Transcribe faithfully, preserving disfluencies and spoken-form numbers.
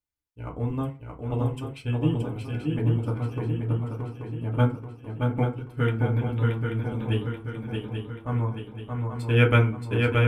Ya onlar ya onlar çok şey değil ki, şey değil. Benim daha çok benim daha çok şey. Ya ben ya ben komple köylerine köylerine değil değil değil ama ama şeye ben şeye ben